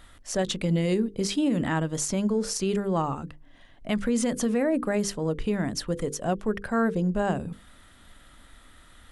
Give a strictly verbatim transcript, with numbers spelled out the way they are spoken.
Such a canoe is hewn out of a single cedar log and presents a very graceful appearance with its upward curving bow.